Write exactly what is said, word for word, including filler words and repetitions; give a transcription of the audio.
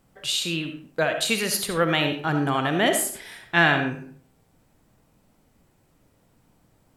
she uh, chooses to remain anonymous. Um,